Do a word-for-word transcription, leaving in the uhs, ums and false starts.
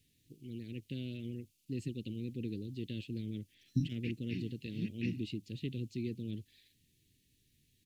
মানে আরেকটা আমার প্লেসের কথা মনে পড়ে গেল, যেটা আসলে আমার ট্রাভেল করার যেটাতে আমার অনেক বেশি ইচ্ছা, সেটা হচ্ছে গিয়ে তোমার